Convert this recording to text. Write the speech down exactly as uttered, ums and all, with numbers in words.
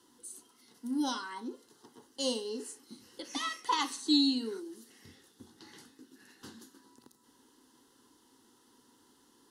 One is the backpack seal.